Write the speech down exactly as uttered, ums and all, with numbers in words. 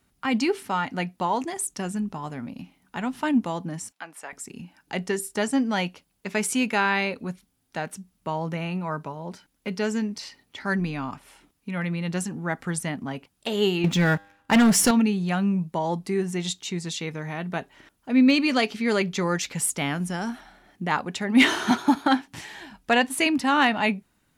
I do find, like, baldness doesn't bother me. I don't find baldness unsexy. It just doesn't, like, if I see a guy with that's balding or bald, it doesn't turn me off. You know what I mean? It doesn't represent, like, age or... I know so many young bald dudes, they just choose to shave their head. But, I mean, maybe, like, if you're, like, George Costanza, that would turn me off. But at the same time, I